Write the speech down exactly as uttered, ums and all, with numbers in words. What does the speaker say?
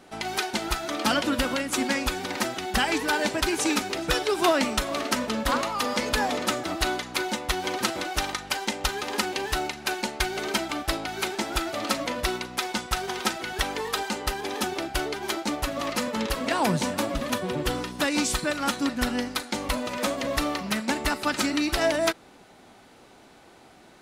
Alături de băieții mei, de aici la repetiții, pentru voi! Ia-uzi! De aici pe la Dunăre ne merg afacerile.